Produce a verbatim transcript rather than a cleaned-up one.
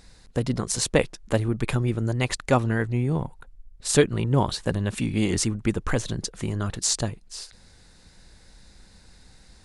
They did not suspect that he would become even the next governor of New York. Certainly not that in a few years he would be the President of the United States.